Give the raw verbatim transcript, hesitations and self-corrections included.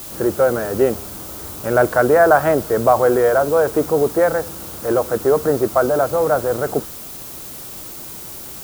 Distrito de Medellín. En la Alcaldía de la Gente, bajo el liderazgo de Fico Gutiérrez, el objetivo principal de las obras es recuperar